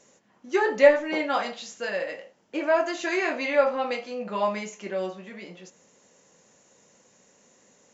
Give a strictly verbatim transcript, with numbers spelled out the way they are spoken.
You're definitely not interested. If I were to show you a video of her making gourmet Skittles, would you be interested?